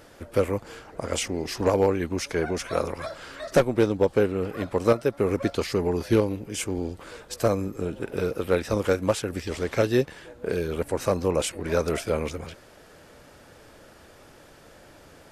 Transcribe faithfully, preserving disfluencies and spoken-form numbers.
el perro haga su, su labor y busque, busque la droga. Está cumpliendo un papel importante, pero repito, su evolución y su están eh, realizando cada vez más servicios de calle, eh, reforzando la seguridad de los ciudadanos de Madrid.